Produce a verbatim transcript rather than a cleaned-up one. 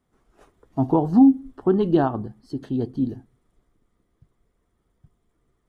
Encore vous, prenez garde! s'écria-t-il.